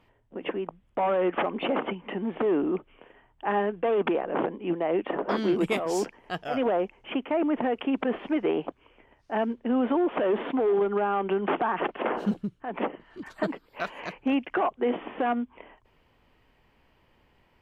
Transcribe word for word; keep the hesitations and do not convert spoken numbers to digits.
which we borrowed from Chessington Zoo, a baby elephant, you note, mm, we were yes. told. Anyway, she came with her keeper, Smithy, um, who was also small and round and fat. and, and he'd got this um,